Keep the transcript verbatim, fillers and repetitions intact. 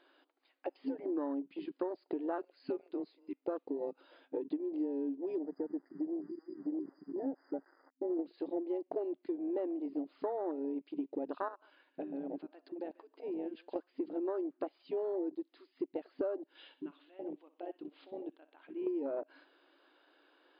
Absolument. Et puis je pense que là, nous sommes dans une époque euh, deux mille, euh, oui, on va dire depuis deux mille dix-huit deux mille dix-neuf, où on se rend bien compte que même les enfants euh, et puis les quadras, euh, on va pas tomber à côté. Hein. Je crois que c'est vraiment une passion euh, de toutes ces personnes. Marvel, on voit pas d'enfants ne pas parler. Euh,